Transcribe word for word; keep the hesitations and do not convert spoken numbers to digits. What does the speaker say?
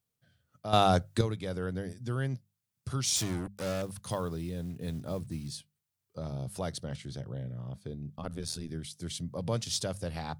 uh, go together, and they're they're in pursuit of Carly and and of these uh, flag smashers that ran off. And obviously, there's there's some, a bunch of stuff that happens.